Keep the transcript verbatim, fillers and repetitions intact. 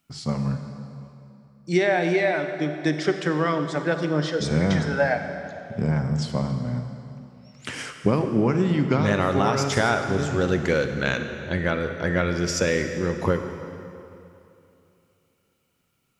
this summer. Yeah, yeah, the, the trip to Rome. So I'm definitely going to show some yeah. pictures of that. Yeah, that's fun, man. Well, what do you got? Man, our last us? chat was really good, man. I gotta, I gotta just say real quick.